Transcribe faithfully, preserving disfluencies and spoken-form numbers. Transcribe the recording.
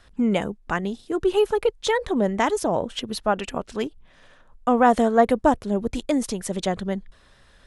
"No, Bunny, you'll behave like a gentleman, that is all," she responded haughtily. "Or rather like a butler with the instincts of a gentleman."